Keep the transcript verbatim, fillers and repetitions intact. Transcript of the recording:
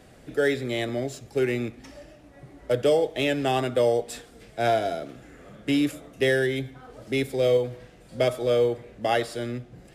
Grazing animals, including adult and non-adult, um, beef, dairy, beefalo, buffalo, bison,